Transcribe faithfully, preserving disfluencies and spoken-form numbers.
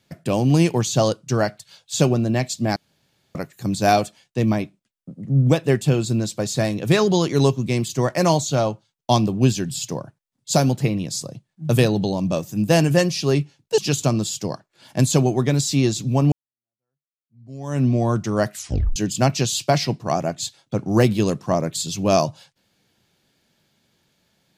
only or sell it direct. So when the next Mac product comes out, they might wet their toes in this by saying available at your local game store and also on the Wizards store simultaneously, available on both. And then eventually this is just on the store. And so what we're going to see is one more and more direct from Wizards, not just special products, but regular products as well.